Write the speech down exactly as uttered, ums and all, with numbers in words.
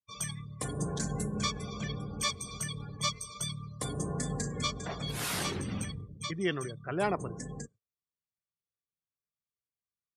இது என்னுடைய கல்யாண பரிசு.